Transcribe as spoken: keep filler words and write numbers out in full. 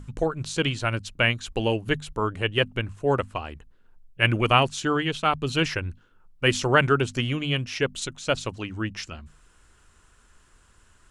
Important cities on its banks below Vicksburg had yet been fortified, and without serious opposition, they surrendered as the Union ships successively reached them.